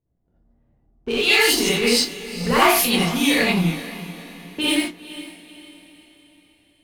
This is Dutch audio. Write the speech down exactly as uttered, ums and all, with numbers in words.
De eerste tip is, blijf in het hier en nu. In het